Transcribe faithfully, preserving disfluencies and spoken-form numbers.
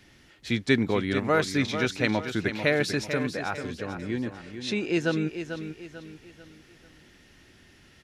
She didn't go she to university. Go to university. She just came she up just through came the care system. They asked her to join the union. She is a...